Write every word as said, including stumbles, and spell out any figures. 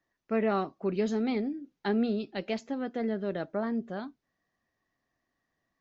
Però, curiosament, a mi aquesta batalladora planta...